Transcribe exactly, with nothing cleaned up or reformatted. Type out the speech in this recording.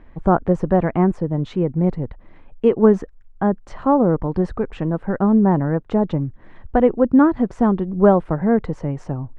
thought this a better answer than she admitted. It was a tolerable description of her own manner of judging, but it would not have sounded well for her to say so.